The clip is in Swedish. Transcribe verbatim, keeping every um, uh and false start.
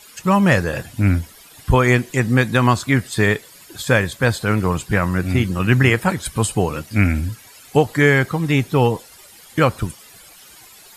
ska ha med där. Mm. På ett, ett, där man ska utse Sveriges bästa ungdomsprogram med mm. tiden. Och det blev faktiskt På spåret. Mm. Och eh, kom dit då. Jag tog